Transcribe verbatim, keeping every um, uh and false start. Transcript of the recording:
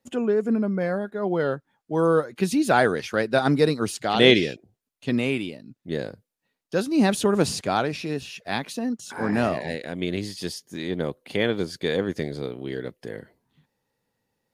to live in an America where we're because he's Irish, right? That I'm getting or Scottish, Canadian, Canadian. Yeah. Doesn't he have sort of a Scottish-ish accent or no? I, I mean, he's just, you know, Canada's good. Everything's weird up there.